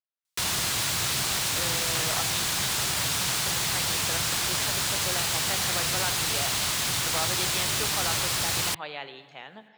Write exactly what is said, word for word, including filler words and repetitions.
Ö, amit amit megnézel azt a kulcsot, és abból lehet hetente vagy valamilyen. Szóval, hogy egy ilyen tök alapot kb. Ne halljál éhen.